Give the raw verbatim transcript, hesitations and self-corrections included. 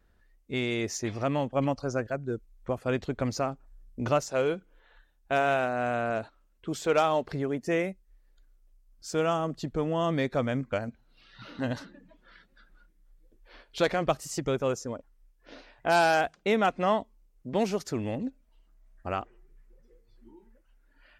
Et c'est vraiment, vraiment très agréable de pouvoir faire des trucs comme ça grâce à eux. Euh, tout cela en priorité. Cela un petit peu moins, mais quand même, quand même. Chacun participe à hauteur de ses moyens. Euh, et maintenant, bonjour tout le monde. Voilà.